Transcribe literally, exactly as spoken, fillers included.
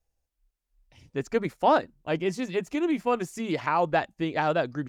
it's gonna be fun. Like it's just it's gonna be fun to see how that thing, how that group